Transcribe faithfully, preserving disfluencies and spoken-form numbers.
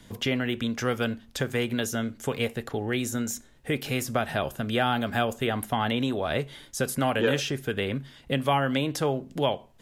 have generally been driven to veganism for ethical reasons. Who cares about health? I'm young, I'm healthy, I'm fine anyway. So it's not an yeah. issue for them. Environmental, well,